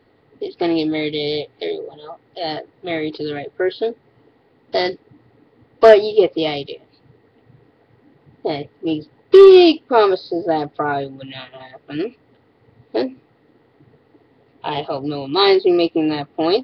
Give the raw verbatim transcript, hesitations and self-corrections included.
He's going to get married to everyone else, uh, married to the right person. And, but you get the idea. And these big promises that probably would not happen. And I hope no one minds me making that point.